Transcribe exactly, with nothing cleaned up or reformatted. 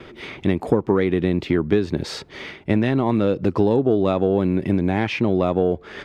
and incorporate it into your business. And then on the, the global level and in the national level,